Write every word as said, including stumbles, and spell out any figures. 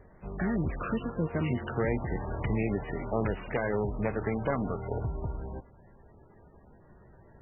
and criticism. She's created community on a scale never been done before.